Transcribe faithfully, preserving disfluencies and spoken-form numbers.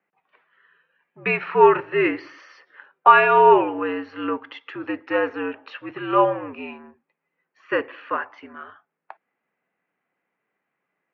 Before this, I always looked to the desert with longing, said Fatima.